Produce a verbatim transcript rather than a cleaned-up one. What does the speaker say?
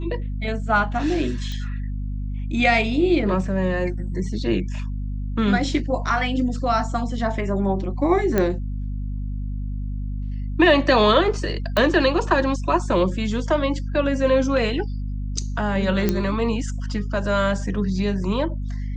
Exatamente. E aí, Nossa, é desse jeito. Hum. mas tipo, além de musculação, você já fez alguma outra coisa? Meu, então, antes, antes eu nem gostava de musculação. Eu fiz justamente porque eu lesionei o joelho. Aí eu lesionei o Uhum. menisco, tive que fazer uma cirurgiazinha.